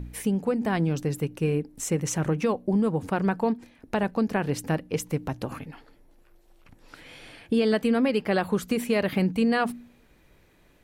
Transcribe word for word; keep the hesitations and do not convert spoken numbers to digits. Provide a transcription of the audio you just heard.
cincuenta años desde que se desarrolló un nuevo fármaco para contrarrestar este patógeno. Y en Latinoamérica, la justicia argentina